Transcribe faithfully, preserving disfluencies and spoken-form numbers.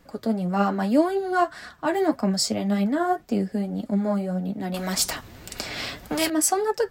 ことには、まあ、要因があるのかもしれないなっていうふうに思うようになりました。で、まあ、そんな時